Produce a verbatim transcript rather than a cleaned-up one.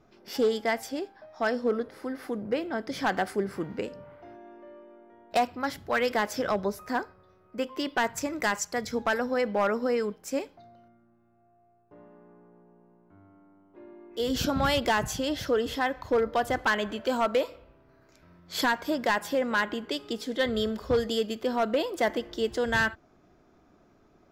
সেই গাছে হয় হলুদ ফুল ফুটবে নয়তো সাদা ফুল ফুটবে। এক মাস পরে গাছের অবস্থা দেখতেই পাচ্ছেন, গাছটা ঝোপালো হয়ে বড় হয়ে উঠছে। এই সময়ে গাছে সরিষার খোল পচা পানি দিতে হবে, সাথে গাছের মাটিতে কিছুটা নিম খোল দিয়ে দিতে হবে যাতে কেঁচো না